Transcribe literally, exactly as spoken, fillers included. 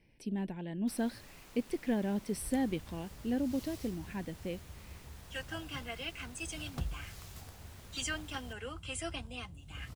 اعتماد على نسخ التكرارات السابقة لروبوتات المحادثة. 교통 변화를 감지 중입니다. 기존 경로로 계속 안내합니다.